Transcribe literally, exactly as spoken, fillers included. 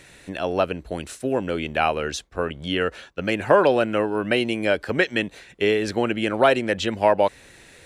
eleven point four million dollars per year. The main hurdle and the remaining uh, commitment is going to be in writing that Jim Harbaugh